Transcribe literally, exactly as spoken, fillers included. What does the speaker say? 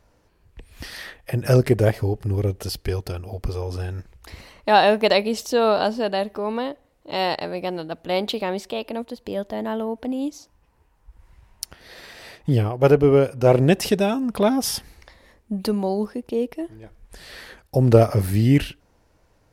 En elke dag hoop Noor dat de speeltuin open zal zijn. Ja, elke dag is het zo, als we daar komen uh, en we gaan naar dat pleintje, gaan we eens kijken of de speeltuin al open is. Ja, wat hebben we daarnet gedaan, Klaas? De Mol gekeken. Ja. Omdat vier